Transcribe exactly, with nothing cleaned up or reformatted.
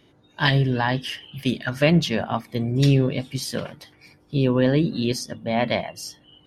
I like the Avenger of the new episode. He really is a badass.